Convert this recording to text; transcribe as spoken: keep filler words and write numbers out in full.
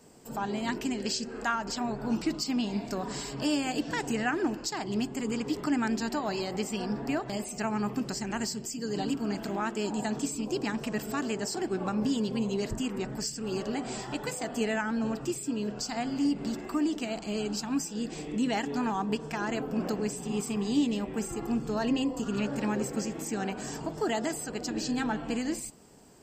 anche nelle città, diciamo, con più cemento, e, e poi attireranno uccelli, mettere delle piccole mangiatoie ad esempio, eh, si trovano appunto, se andate sul sito della Lipo ne trovate di tantissimi tipi anche per farle da sole coi bambini, quindi divertirvi a costruirle, e queste attireranno moltissimi uccelli piccoli che eh, diciamo si divertono a beccare appunto questi semini o questi appunto alimenti che li metteremo a disposizione. Oppure adesso che ci avviciniamo al periodo estivo